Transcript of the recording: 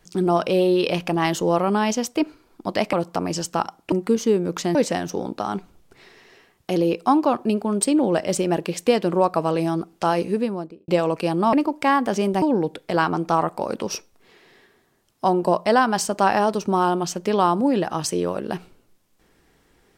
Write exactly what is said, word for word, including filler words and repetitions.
No ei ehkä näin suoranaisesti, mutta ehkä odottamisesta kysymyksen toiseen suuntaan. Eli onko niin kun sinulle esimerkiksi tietyn ruokavalion tai hyvinvointi-ideologian no, niin kun kääntäisin tämän tullut elämän tarkoitus? Onko elämässä tai ajatusmaailmassa tilaa muille asioille?